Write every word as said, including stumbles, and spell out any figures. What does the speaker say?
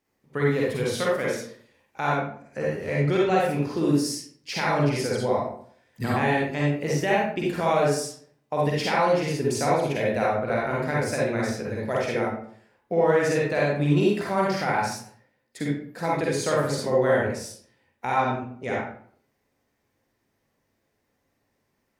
bring it to the surface. Uh, a, a good life includes challenges as well. Yeah. And, and is that because of the challenges themselves, which I doubt, but I, I'm kind of setting my, the question up, or is it that we need contrast to come to the surface of awareness? Um, yeah.